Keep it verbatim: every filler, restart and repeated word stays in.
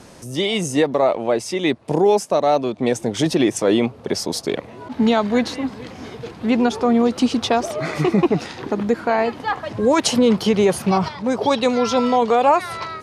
Здесь зебра Василий просто радует местных жителей своим присутствием. Необычно. Видно, что у него тихий час. Отдыхает. Очень интересно. Мы ходим уже много раз.